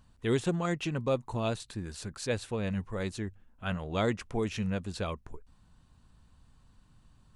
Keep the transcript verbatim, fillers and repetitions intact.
There is a margin above cost to the successful enterpriser on a large portion of his output.